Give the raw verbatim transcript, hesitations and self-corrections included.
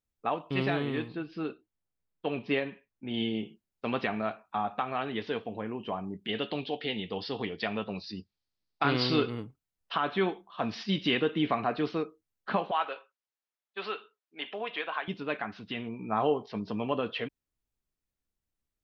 然后接下来就就是中间你怎么讲呢？啊，当然也是有峰回路转，你别的动作片你都是会有这样的东西，但是它就很细节的地方，它就是刻画的，就是你不会觉得他一直在赶时间，然后什么什么的全